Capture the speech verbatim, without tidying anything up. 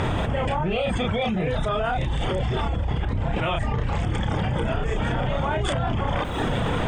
Две секунды. Давай.